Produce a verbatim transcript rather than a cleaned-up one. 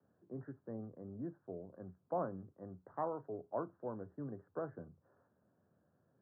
interesting and useful and fun and powerful art form of human expression.